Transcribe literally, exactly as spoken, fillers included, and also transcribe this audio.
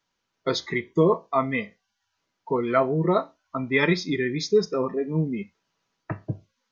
Escriptor amè, col·labora amb diaris i revistes del Regne Unit.